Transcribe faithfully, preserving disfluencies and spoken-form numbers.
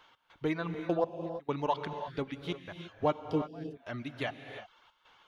بين المفوضين والمراقبين الدوليين والقوات الأمنية.